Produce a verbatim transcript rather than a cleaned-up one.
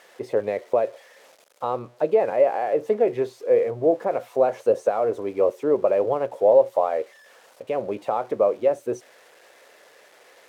here, Nick. But um, again, I, I think I just, and we'll kind of flesh this out as we go through, but I want to qualify. Again, we talked about, yes, this